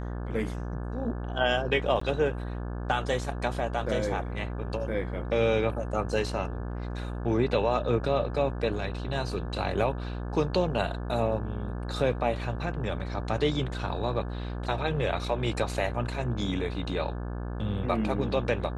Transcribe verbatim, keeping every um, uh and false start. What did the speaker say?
อะไร อานึกออกก็คือตามใจฉันกาแฟตามใช่ใจฉันไงคุณต้นใช่ครับเออกาแฟตามใจฉันอุ้ยแต่ว่าเออก็ก็เป็นอะไรที่น่าสนใจแล้วคุณต้นอ่ะเออเคยไปทางภาคเหนือไหมครับป้าได้ยินข่าวว่าแบบทางภาคเหนือเขามีกาแฟค่อนข้างดีเลยทีเดียวอืมอืแบบถ้าคุณต้นเป็นม แบบ